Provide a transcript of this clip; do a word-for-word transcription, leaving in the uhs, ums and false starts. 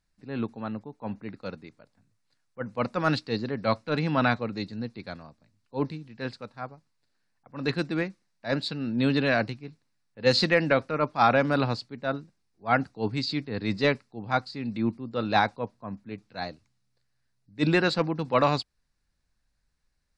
थिले लोक मानकु कंप्लीट कर दे पारथान बट वर्तमान स्टेज रे डॉक्टर ही मना कर दैछन टीका नवा पई कोठी डिटेल्स कथा बा आपण देखुथिबे टाइम्स न्यूज रे article resident doctor of RML hospital want Covishield reject Covaxin due to the lack of complete trial Delhi रे सबुठु बड़